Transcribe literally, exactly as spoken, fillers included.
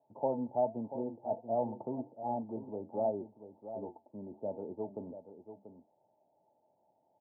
Recordings have been placed at Elm Close and Ridgeway Drive. The local community centre is open.